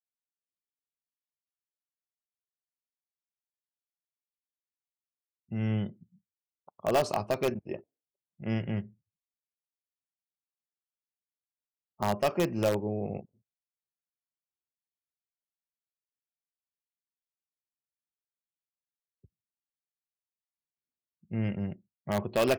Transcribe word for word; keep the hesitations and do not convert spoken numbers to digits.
مم. خلاص اعتقد. مم. مم. اعتقد لو. مم. مم. انا كنت اقول لك